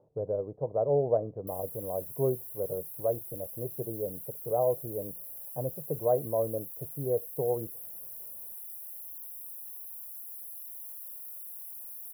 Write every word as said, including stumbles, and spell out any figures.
whether we talk about all range of marginalized groups, whether it's race and ethnicity and sexuality, and, and it's just a great moment to hear stories